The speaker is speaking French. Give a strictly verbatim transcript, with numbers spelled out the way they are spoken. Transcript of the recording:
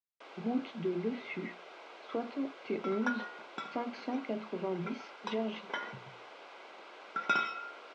Route de Leçus, soixante et onze, cinq cent quatre-vingt-dix Cergy